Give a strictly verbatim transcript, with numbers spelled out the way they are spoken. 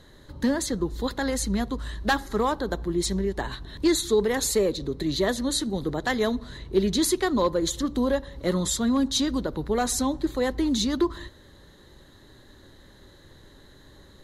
do fortalecimento da frota da Polícia Militar. E sobre a sede do trigésimo segundo Batalhão, ele disse que a nova estrutura era um sonho antigo da população que foi atendido